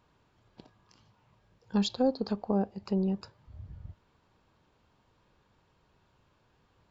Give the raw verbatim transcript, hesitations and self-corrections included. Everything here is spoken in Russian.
А что это такое это нет